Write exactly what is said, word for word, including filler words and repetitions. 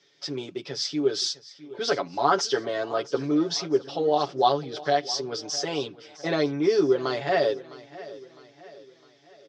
to me because he was he was like a monster, man. Like the moves he would pull off while he was practicing was insane. And I knew in my head,